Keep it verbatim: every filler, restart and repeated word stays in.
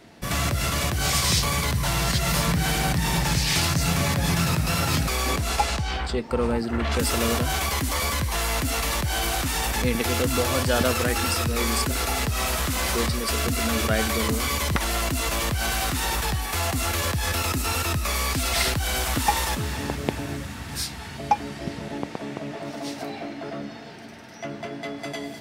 Check करो guys look कैसा लग रहा है। इंडिकेटर बहुत ज़्यादा ब्राइटनेस है गाइस इसका, सोच नहीं सकते कितना ब्राइट जल रहा है।